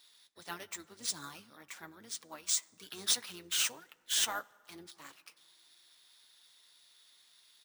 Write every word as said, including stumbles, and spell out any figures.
Without a droop of his eye or a tremor in his voice, the answer came short, sharp, and emphatic.